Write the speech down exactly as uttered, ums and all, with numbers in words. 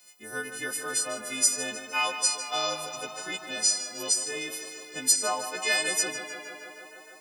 You heard it here first on Beastman. Out of the Preakness will save himself again. It's a